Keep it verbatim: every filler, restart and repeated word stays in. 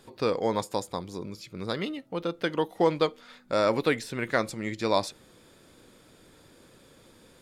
Вот он остался там ну, типа, на замене, вот этот игрок Honda. В итоге с американцем у них дела